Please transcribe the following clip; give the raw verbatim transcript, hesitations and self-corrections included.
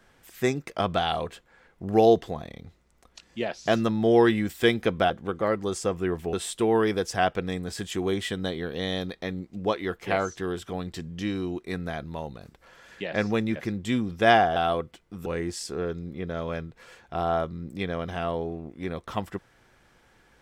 think about role-playing. Yes. And the more you think about, regardless of your voice, the story that's happening, the situation that you're in, and what your character yes. is going to do in that moment. Yes. And when you yes. can do that out the voice, and you know, and um, you know, and how you know comfortable